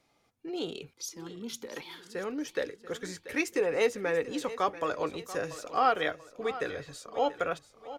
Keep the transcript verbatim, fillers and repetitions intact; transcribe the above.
Niin. Se on mysteeri. Se on mysteeri, koska siis Kristinen ensimmäinen iso kappale on itse asiassa aaria kuvitteellisessa oopperassa,